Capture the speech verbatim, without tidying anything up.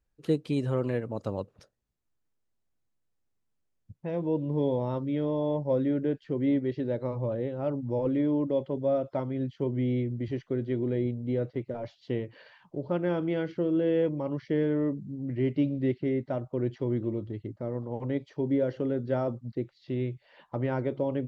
ক্ষেত্রে কি ধরনের মতামত? হ্যাঁ বন্ধু, আমিও হলিউডের ছবি বেশি দেখা হয়। আর বলিউড অথবা তামিল ছবি, বিশেষ করে যেগুলো ইন্ডিয়া থেকে আসছে, ওখানে আমি আসলে মানুষের রেটিং দেখে তারপরে ছবিগুলো দেখি। কারণ অনেক ছবি আসলে যা দেখছি, আমি আগে তো অনেক